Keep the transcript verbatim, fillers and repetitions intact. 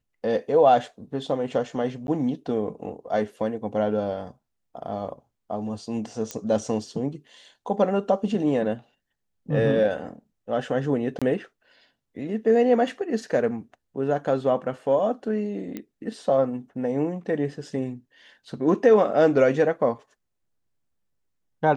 É, eu acho, pessoalmente, eu acho mais bonito o iPhone comparado a, a, a uma Samsung da Samsung, comparando o top de linha, né? Uhum. É, eu acho mais bonito mesmo. E pegaria mais por isso, cara. Usar casual pra foto e, e só. Nenhum interesse assim. sobre- O teu Android era qual?